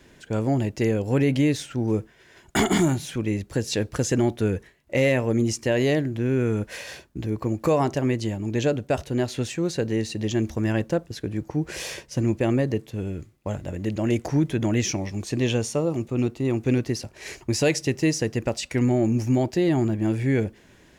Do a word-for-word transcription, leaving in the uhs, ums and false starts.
Parce qu'avant, on a été relégué sous, euh, sous les pré- précédentes ères ministérielles de, de comme corps intermédiaire. Donc déjà, de partenaires sociaux, ça dé, c'est déjà une première étape, parce que du coup, ça nous permet d'être, euh, voilà, d'être dans l'écoute, dans l'échange. Donc c'est déjà ça, on peut noter, on peut noter ça. Donc c'est vrai que cet été, ça a été particulièrement mouvementé. On a bien vu... Euh,